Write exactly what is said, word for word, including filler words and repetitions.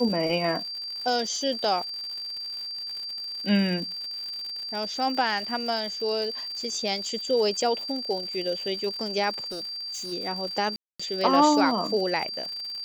出门呀？呃，是的。嗯。然后双板他们说之前是作为交通工具的，所以就更加普及。然后单板是为了耍酷来的。哦